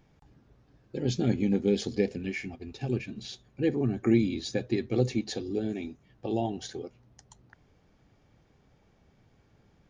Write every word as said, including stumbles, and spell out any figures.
There is no universal definition of intelligence, but everyone agrees that the ability to learning belongs to it.